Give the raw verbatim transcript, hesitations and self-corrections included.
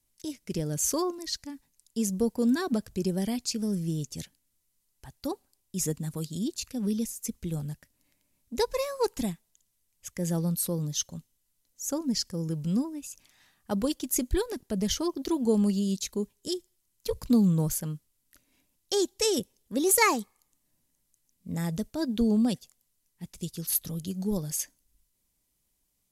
Их грело солнышко, и сбоку на бок переворачивал ветер. Потом из одного яичка вылез цыпленок. «Доброе утро!» — сказал он солнышку. Солнышко улыбнулось, а бойкий цыпленок подошел к другому яичку и тюкнул носом. «Эй, ты, вылезай!» «Надо подумать», — ответил строгий голос.